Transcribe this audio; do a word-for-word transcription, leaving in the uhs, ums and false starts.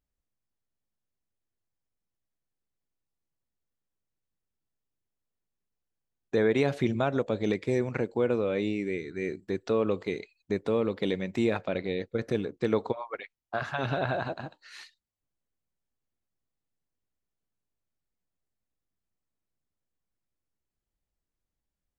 Deberías filmarlo para que le quede un recuerdo ahí de, de, de todo lo que, de todo lo que le mentías para que después te, lo- te lo cobre.